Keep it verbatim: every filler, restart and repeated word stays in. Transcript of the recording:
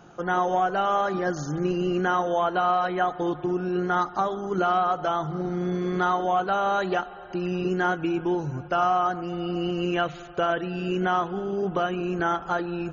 ولا يزنين ولا يقتلن أولادهن ولا يأتين ببهتان يفترينه بين أيديهن